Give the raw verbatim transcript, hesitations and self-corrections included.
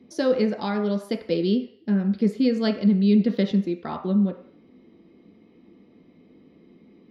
So is our little sick baby, um, because he is like an immune deficiency problem, what